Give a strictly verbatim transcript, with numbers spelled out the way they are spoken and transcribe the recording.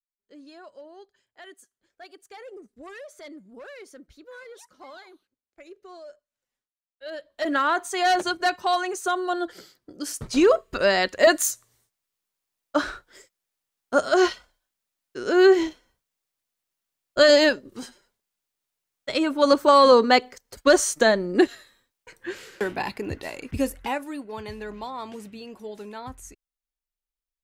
a year old, and it's like it's getting worse and worse, and people are just calling people uh, a Nazi as if they're calling someone stupid. It's uh, uh, uh, uh, they will follow McTwiston. Back in the day, because everyone and their mom was being called a Nazi.